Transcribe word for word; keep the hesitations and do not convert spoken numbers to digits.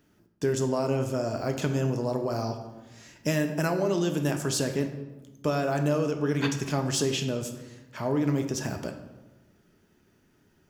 There's a lot of, uh, I come in with a lot of wow. And, and I want to live in that for a second, but I know that we're going to get to the conversation of how are we going to make this happen?